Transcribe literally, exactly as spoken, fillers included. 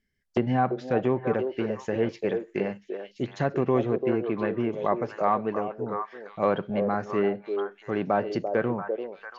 जिन्हें आप सजो के रखते हैं, सहेज के रखते हैं। इच्छा तो रोज होती है कि मैं भी वापस गांव में लौटूं और अपनी माँ से थोड़ी बातचीत करूं,